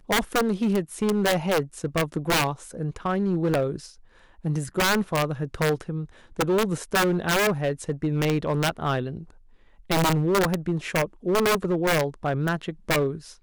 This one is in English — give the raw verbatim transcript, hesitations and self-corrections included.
Often he had seen their heads above the grass and tiny willows, and his grandfather had told him that all the stone arrowheads had been made on that island, and when war had been shot all over the world by magic bows.